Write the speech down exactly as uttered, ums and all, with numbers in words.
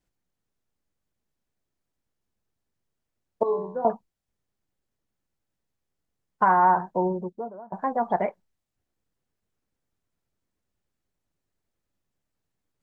Ừ, đúng rồi. À, ừ, đúng rồi, đúng rồi, nó khác nhau thật đấy.